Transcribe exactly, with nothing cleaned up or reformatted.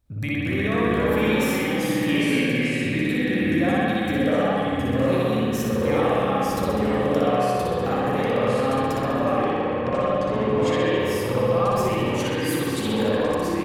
बिब्लियोग्रफी